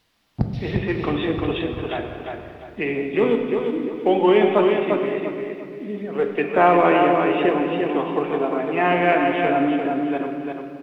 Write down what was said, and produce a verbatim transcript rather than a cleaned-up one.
Sí, sí, sí, consciente, consciente. Eh, yo, yo pongo énfasis en respetaba y apreciaba mucho a Jorge Larrañaga, no solamente